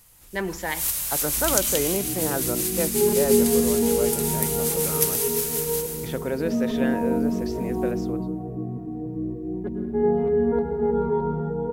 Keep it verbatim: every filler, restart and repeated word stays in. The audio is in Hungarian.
Nem muszáj. Hát a Szabadkai Népszínházban kezdtük elgyakorolni a vajdasági lakodalmat. És akkor az összes, az összes színész beleszólt.